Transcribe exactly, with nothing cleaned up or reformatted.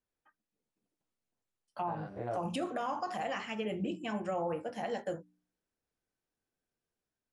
Còn à, là... còn trước đó có thể là hai gia đình biết nhau rồi, có thể là từng